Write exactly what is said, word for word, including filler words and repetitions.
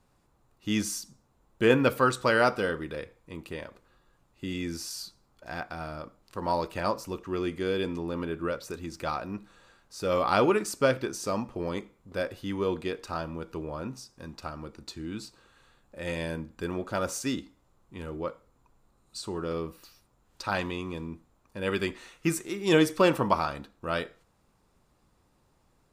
He's been the first player out there every day in camp. He's, uh, from all accounts, looked really good in the limited reps that he's gotten. So I would expect at some point that he will get time with the ones and time with the twos. And then we'll kind of see, you know, what sort of timing and, and everything. He's, you know, he's playing from behind, right?